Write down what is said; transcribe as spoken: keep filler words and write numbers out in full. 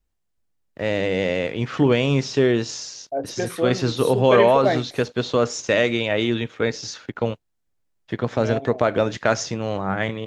é, influencers, esses influencers horrorosos que as pessoas seguem, aí os influencers ficam, ficam fazendo é. propaganda de cassino online.